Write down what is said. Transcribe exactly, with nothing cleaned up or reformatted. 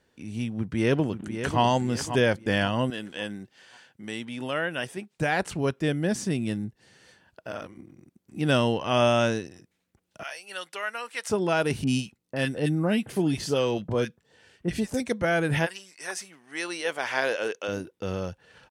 he would be able to be able calm to the staff down and, and maybe learn. I think that's what they're missing. And, um, you know, uh, uh, you know, Darno gets a lot of heat, and, and rightfully so. But if you think about it, had he has he really ever had a a, a,